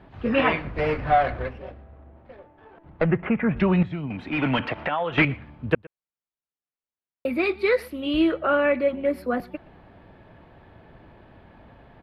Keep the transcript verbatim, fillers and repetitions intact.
Give me a big, big hug, Richard. And the teacher's doing Zooms, even when technology... Is it just me, or did Miss Westbrook